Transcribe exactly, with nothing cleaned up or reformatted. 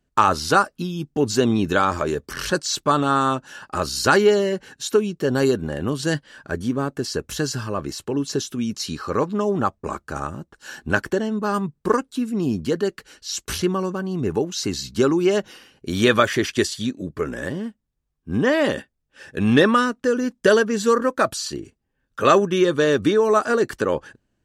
A za í podzemní dráha je předspaná a za je stojíte na jedné noze a díváte se přes hlavy spolucestujících rovnou na plakát, na kterém vám protivný dědek s přimalovanými vousy sděluje: je vaše štěstí úplné? Ne, nemáte-li televizor do kapsy. Claudie V. Viola Elektro,